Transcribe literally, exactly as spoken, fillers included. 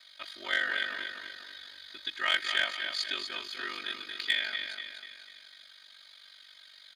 Afuera, that the drive shaft will still go through and into the cab.